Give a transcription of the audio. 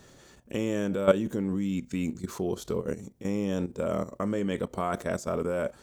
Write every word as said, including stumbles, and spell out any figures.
And uh, you can read the, the full story. And uh, I may make a podcast out of that.